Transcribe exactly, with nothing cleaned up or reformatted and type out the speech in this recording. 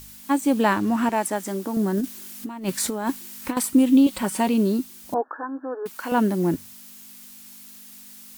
जेब्ला महाराजाजों दंमोन, मानेकश'आ काश्मीरनि थासारिनि अख्रां जरिब खालामदोंमोन।